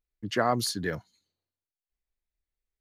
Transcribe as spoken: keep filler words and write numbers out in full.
jobs to do.